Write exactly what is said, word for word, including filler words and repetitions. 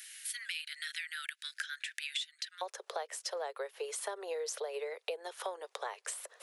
Edison made another notable contribution to multiplex telegraphy some years later in the phonoplex.